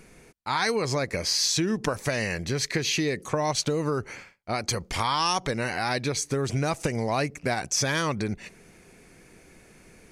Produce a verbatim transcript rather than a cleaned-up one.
I was like a super fan just because she had crossed over uh, to pop, and I, I just, there was nothing like that sound. And